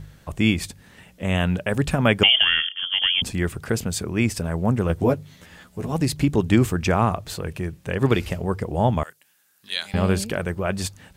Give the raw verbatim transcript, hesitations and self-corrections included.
Southeast. And every time I go once a year for Christmas at least, and I wonder, like, what what do all these people do for jobs? Like, it, everybody can't work at Walmart. Yeah. You know, there's guy like, well, I just